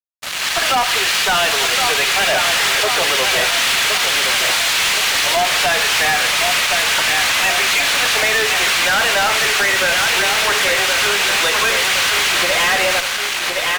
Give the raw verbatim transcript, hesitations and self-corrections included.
Off to the side a little bit, so they kind of hook a little bit, hook a little bit, alongside the batter, alongside the batter. And if the juice of the tomatoes is not enough to create about three, four tablespoons of liquid, you can add in, you can add